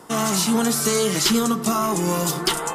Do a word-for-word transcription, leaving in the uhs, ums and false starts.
She wanna say that she on the power.